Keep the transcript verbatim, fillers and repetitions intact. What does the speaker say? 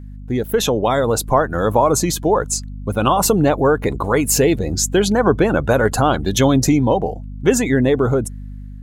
the official wireless partner of Odyssey Sports. With an awesome network and great savings, there's never been a better time to join T-Mobile. Visit your neighborhood